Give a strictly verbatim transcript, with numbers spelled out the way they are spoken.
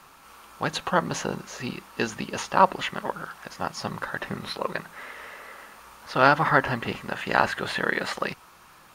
White supremacy is the establishment order. It's not some cartoon slogan. So I have a hard time taking the fiasco seriously.